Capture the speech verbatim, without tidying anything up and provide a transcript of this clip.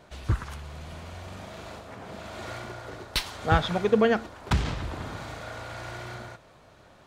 Nah, smoke itu banyak.